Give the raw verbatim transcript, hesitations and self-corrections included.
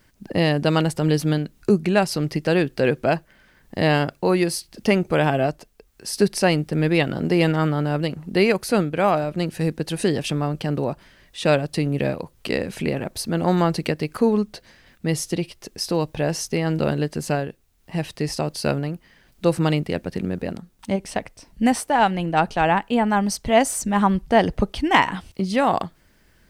Eh, där man nästan blir som en uggla som tittar ut där uppe. Eh, och just tänk på det här att studsa inte med benen. Det är en annan övning. Det är också en bra övning för hypertrofi eftersom man kan då köra tyngre och eh, fler reps. Men om man tycker att det är coolt med strikt ståpress, det är ändå en lite så här häftig statusövning, då får man inte hjälpa till med benen. Exakt. Nästa övning då, Klara, enarmspress med hantel på knä. Ja,